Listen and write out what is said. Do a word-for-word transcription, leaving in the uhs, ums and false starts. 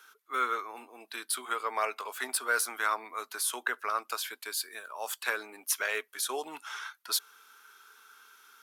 Um, um die Zuhörer mal darauf hinzuweisen, wir haben äh, das so geplant, dass wir das äh, aufteilen in zwei Episoden. Das